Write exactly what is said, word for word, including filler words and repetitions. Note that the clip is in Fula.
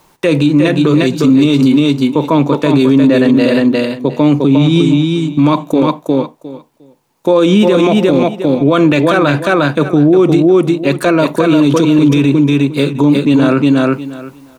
tagi neɗɗo e jinneji ko konko tagi windere nde ko konko yi makko makko ko yiide makko wonde kala kala e ko woodi woodi e kala ko ina jokkondiri e gomɗinal